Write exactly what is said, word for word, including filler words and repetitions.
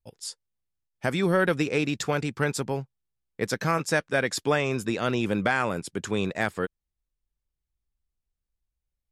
Have you heard of the eighty twenty principle? It's a concept that explains the uneven balance between effort